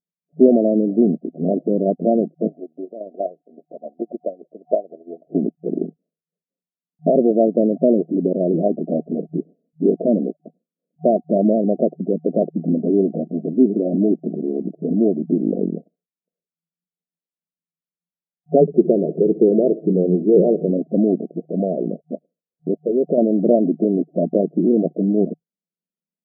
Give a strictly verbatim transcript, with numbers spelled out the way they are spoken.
suomalainen vintti, kun hän seuraa Planet Facebookin vähän lähestymistavan digitaalisten palvelujen suunnitteluun. Arvovaltainen talousliberaali aikakauslehti The Economist päättää maailman kaksituhattakaksikymmentä julkaisunsa vihreän muistokirjoituksen muovipilleille. Kaikki tämä kertoo markkinoinnin jo alkaneesta muutoksesta maailmassa, jossa jokainen brändi tunnistaa paitsi ilmastonmuutos